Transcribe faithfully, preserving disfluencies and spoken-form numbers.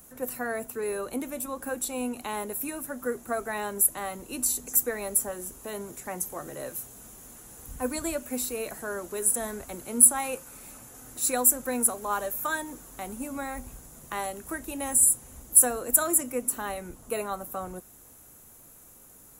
With her through individual coaching and a few of her group programs, and each experience has been transformative. I really appreciate her wisdom and insight. She also brings a lot of fun and humor and quirkiness, so it's always a good time getting on the phone with her.